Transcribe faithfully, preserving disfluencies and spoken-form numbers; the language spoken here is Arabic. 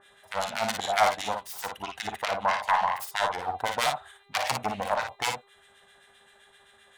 يعني أنا بالعادة يوم السبت والكثير كان ما أطلع مع أصحابي أو كذا، بحب إني أرتب